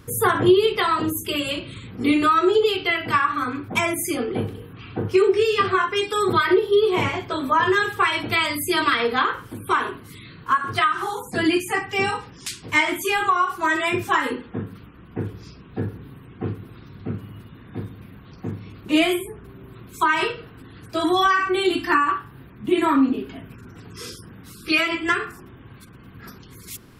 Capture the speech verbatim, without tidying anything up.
सभी टर्म्स के डिनोमिनेटर का हम एलसीएम लेंगे, क्योंकि यहाँ पे तो वन ही है, तो वन और फाइव का एलसीएम आएगा फाइव। आप चाहो तो लिख सकते हो LCM of one and five is five, तो वो आपने लिखा डिनोमिनेटर। क्लियर इतना?